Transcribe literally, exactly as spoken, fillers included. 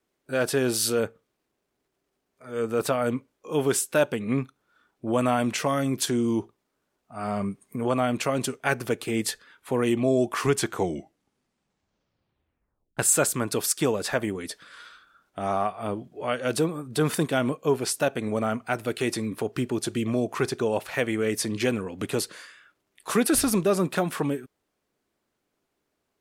That is, uh, uh, that I'm overstepping when I'm trying to, um, when I'm trying to advocate for a more critical assessment of skill at heavyweight. Uh, I, I don't don't think I'm overstepping when I'm advocating for people to be more critical of heavyweights in general, because criticism doesn't come from it.